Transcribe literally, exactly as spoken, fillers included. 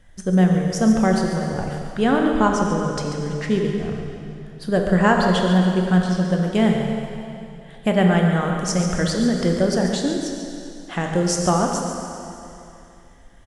the memory of some parts of my life, beyond a possibility of retrieving them, so that perhaps I shall never be conscious of them again. Yet am I not the same person that did those actions? Had those thoughts?